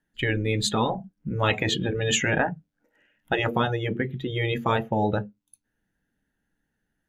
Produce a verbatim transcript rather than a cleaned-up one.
during the install. In my case, it's administrator. And you'll find the Ubiquiti Unify folder.